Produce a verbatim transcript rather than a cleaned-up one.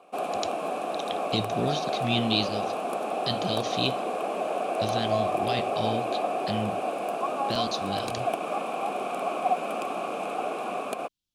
It borders the communities of Adelphi, Avenel, White Oak, and Beltsville.